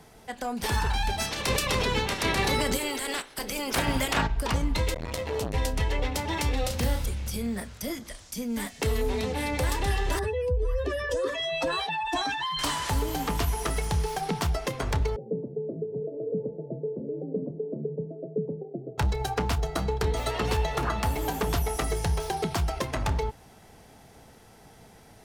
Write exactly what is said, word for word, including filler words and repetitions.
Tom Kadin Dana Kadin Dana Kadin Tina Tina Tina